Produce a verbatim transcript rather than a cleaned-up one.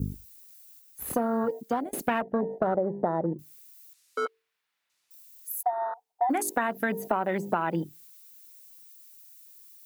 So, Dennis Bradford's father's body. So, Dennis Bradford's father's body.